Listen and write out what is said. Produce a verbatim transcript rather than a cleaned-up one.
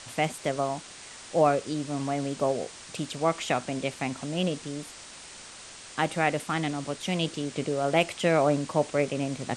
festival, or even when we go teach workshop in different communities, I try to find an opportunity to do a lecture or incorporate it into the